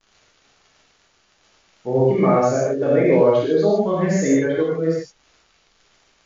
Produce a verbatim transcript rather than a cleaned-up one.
Pô, que massa, eu também gosto. Eu sou um fã recente, acho que eu conheci